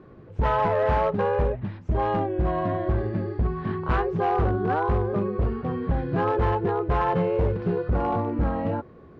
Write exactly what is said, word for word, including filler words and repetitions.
Forever, sudden, I'm so alone. Don't have nobody to call my own.